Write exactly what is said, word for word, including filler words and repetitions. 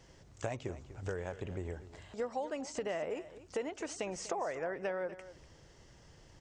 Thank you. I'm very happy to be here. Your holdings today, it's an interesting story. They're, they're